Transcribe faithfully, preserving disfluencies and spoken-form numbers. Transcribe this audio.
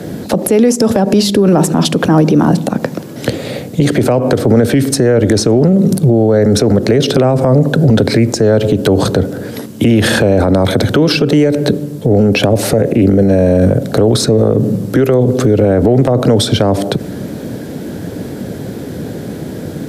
Erzähl uns doch, wer bist du und was machst du genau in deinem Alltag? Ich bin Vater von einem fünfzehnjährigen Sohn, der im Sommer die Lehrstelle anfängt, und eine dreizehnjährige Tochter. Ich äh, habe Architektur studiert und arbeite in einem grossen Büro für eine Wohnbaugenossenschaft.